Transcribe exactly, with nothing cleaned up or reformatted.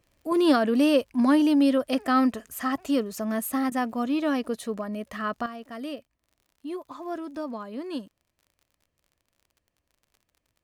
उनीहरूले मैले मेरो एकाउन्ट साथीहरूसँग साझा गरिरहेको छु भन्ने थाहा पाएकाले यो अवरुद्ध भयो नि।